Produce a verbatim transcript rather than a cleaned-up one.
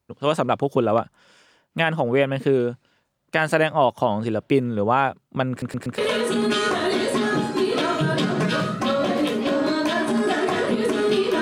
เพราะว่าสำหรับพวกคุณแล้วอะงานของเวนมันคือการแสดงออกของศิลปินหรือว่ามัน